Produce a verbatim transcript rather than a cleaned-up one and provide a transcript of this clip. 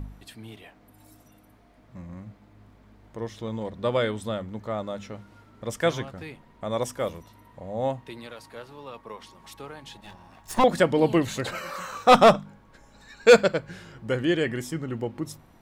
в мире. Угу. Прошлое Нор. Давай узнаем. Ну-ка, она что? Расскажи-ка. Ну, а ты? Она расскажет. О. Ты не рассказывала о прошлом? Что раньше делала? Сколько у тебя было бывших? Доверие, агрессивное любопытство.